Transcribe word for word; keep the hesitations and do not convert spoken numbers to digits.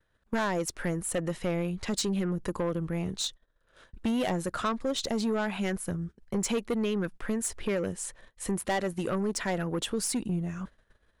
"Rise, Prince," said the fairy, touching him with the golden branch. "Be as accomplished as you are handsome, and take the name of Prince Peerless, since that is the only title which will suit you now."